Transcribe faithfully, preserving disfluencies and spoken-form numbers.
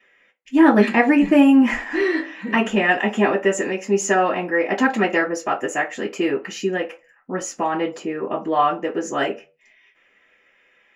Yeah, like everything I can't. I can't with this. It makes me so angry. I talked to my therapist about this actually too, because she like responded to a blog that was like,